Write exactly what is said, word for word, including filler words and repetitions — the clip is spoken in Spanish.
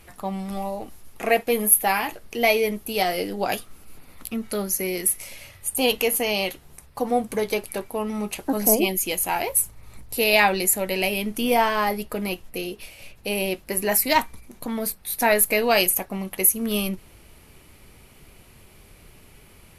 como repensar la identidad de Dwayne. Entonces tiene que ser como un proyecto con mucha conciencia, okay. ¿sabes? Que hable sobre la identidad y conecte eh, pues la ciudad. Como sabes que Dwayne está como en crecimiento.